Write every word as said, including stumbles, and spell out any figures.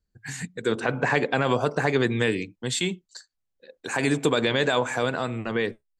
انت بتحط حاجه، انا بحط حاجه في دماغي، ماشي. الحاجه دي بتبقى جماد او حيوان او نبات.